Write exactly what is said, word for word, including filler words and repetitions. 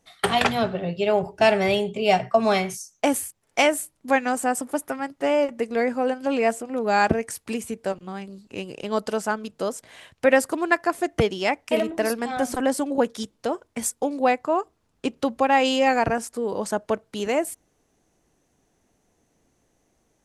Ay, no, pero quiero buscar, me da intriga. ¿Cómo es? Es, es, bueno, o sea, supuestamente The Glory Hall en realidad es un lugar explícito, ¿no? En, en, en otros ámbitos, pero es como una cafetería Qué que literalmente hermosa. solo es un huequito, es un hueco y tú por ahí agarras tu, o sea, por pides